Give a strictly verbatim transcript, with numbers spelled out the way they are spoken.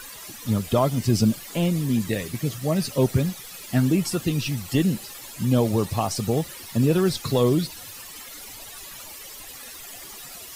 you know, dogmatism any day, because one is open and leads to things you didn't know were possible, and the other is closed